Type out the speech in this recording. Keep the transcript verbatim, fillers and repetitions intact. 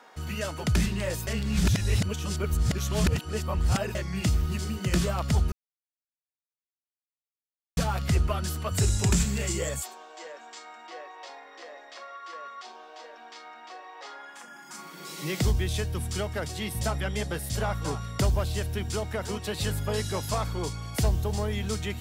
Виям в принес, ей ни жидеш мышын бърц, дышло меш плешбам хайрде ми, не мине ряп от... Tak jebany spacer po linie jest. Nie gubię się tu w krokach, dziś stawiam je bez strachu. To właśnie w tych blokach uczę się swojego fachu. Są tu moi ludzie